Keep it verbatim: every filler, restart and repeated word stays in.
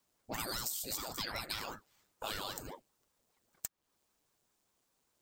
Whereas she's healthy right now. Um,